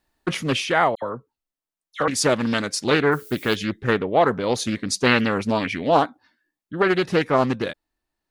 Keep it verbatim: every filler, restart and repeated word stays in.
from the shower thirty-seven minutes later, because you pay the water bill so you can stay in there as long as you want, you're ready to take on the day.